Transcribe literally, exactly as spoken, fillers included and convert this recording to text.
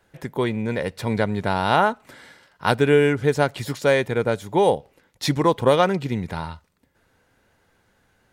듣고 있는 애청자입니다. 아들을 회사 기숙사에 데려다주고 집으로 돌아가는 길입니다.